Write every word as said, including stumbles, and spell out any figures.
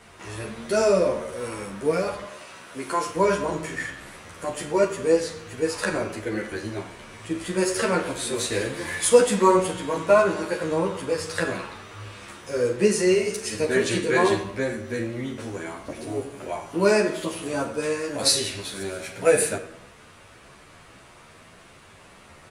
J'adore euh, boire, mais quand je bois, je bande plus. Quand tu bois, tu baisses, tu baisses très mal. T'es comme le président. Tu, tu baisses très mal quand tu bois. Soit tu bandes, soit tu bandes pas, mais dans un cas comme dans l'autre, tu baisses très mal. Euh, baiser, c'est un truc qui demande... J'ai une belle, belle nuit bourrée, hein. Oh, wow. Ouais, mais tu t'en souviens à peine. Ah si, je m'en souviens. Bref.